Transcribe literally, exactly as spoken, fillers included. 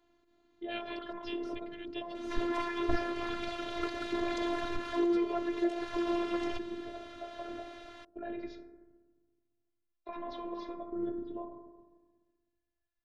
Il y a vérité, c'est que le déficit